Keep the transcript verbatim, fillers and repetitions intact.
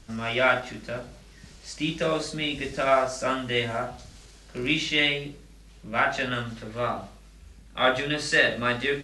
Mayachyuta, Stitosmi Gita Sandeha, Karishe Vachanam Tava. Arjuna said, my dear